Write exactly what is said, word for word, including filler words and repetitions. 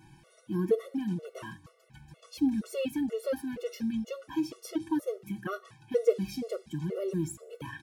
여든 한 명입니다. 십육 세 이상 유사소아주 주민 중 팔십칠 퍼센트가 현재 백신 접종을 완료했습니다.